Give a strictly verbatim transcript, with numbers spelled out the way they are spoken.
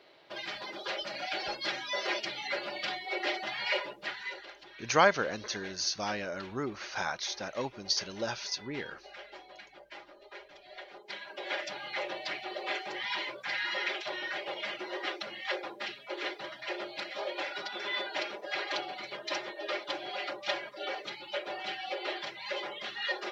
The driver enters via a roof hatch that opens to the left rear.